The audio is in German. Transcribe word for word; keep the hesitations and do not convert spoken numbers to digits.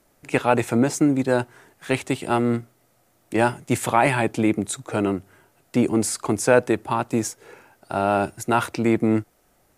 gerade vermissen, wieder richtig ähm, ja, die Freiheit leben zu können, die uns Konzerte, Partys, äh, das Nachtleben